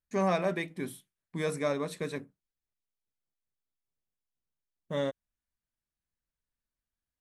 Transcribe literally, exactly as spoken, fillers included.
Şu an hala bekliyoruz. Bu yaz galiba çıkacak.